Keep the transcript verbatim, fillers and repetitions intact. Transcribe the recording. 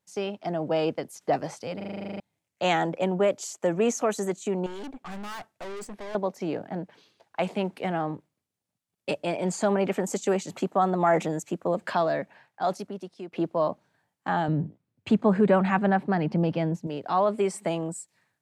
in a way that's devastating, and in which the resources that you need are not always available to you. And I think, you know, in, in so many different situations, people on the margins, people of color, L G B T Q people, um, people who don't have enough money to make ends meet, all of these things